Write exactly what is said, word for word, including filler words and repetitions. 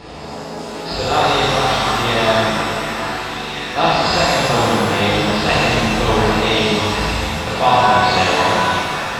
So that is actually, um, that's the second phone we made, and the second phone is the bottom cell.